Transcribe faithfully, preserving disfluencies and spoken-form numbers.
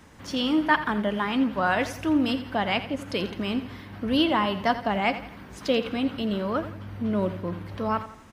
Change the underlined words to make correct statement. Rewrite the correct statement in your notebook. तो आप